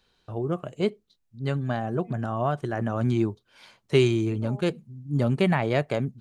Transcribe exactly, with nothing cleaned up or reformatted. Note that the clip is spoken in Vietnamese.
hữu rất là ít, nhưng mà lúc mà nợ thì lại nợ nhiều. Thì những cái những cái này á, cảm